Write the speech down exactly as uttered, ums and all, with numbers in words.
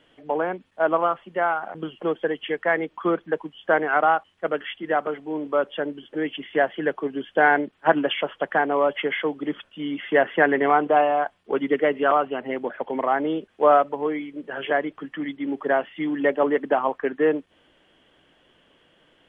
بەڵێن لە ڕاستیدا بزنەوە سەرەکیەکانی کورد لە کوردستانی عێراق کە بەگشتیدا بەشبوون بە چەند بزنەوەیەکی سیاسی لە کوردستان هەر لە شەستەکانەوە کێشە و گرفتی سیاسیان لە نێواندایە و دیدەگای جیاوازیان هەیە بۆ حکومڕانی و بەهۆی هەژاری کولتوری دیموکراسی و لەگەڵ یەکدا هەڵکردن